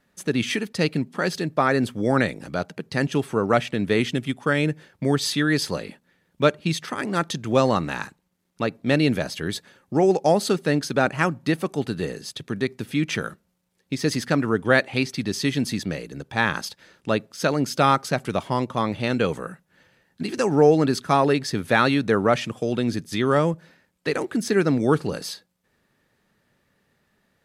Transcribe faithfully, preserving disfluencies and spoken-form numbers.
that he should have taken President Biden's warning about the potential for a Russian invasion of Ukraine more seriously. But he's trying not to dwell on that. Like many investors, Roll also thinks about how difficult it is to predict the future. He says he's come to regret hasty decisions he's made in the past, like selling stocks after the Hong Kong handover. And even though Roll and his colleagues have valued their Russian holdings at zero, they don't consider them worthless.